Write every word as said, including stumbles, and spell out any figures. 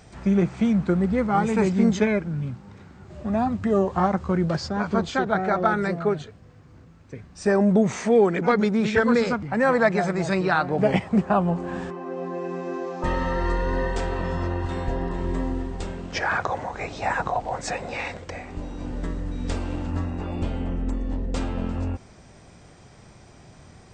stile finto medievale degli spinge... interni. Un ampio arco ribassato. La facciata a capanna in croce. Sì. Sei un buffone, no, poi mi dice a me, sapere. Andiamo a vedere la chiesa dai, di San Jacopo. Dai, andiamo. Giacomo che Jacopo non sa niente.